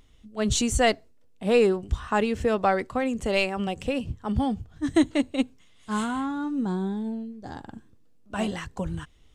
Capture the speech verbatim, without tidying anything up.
when she said, hey, how do you feel about recording today? I'm like, hey, I'm home. Amanda. Baila con la